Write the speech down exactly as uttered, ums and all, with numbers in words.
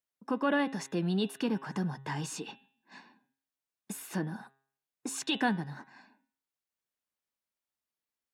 心得として身につけることも大事。その指揮官殿、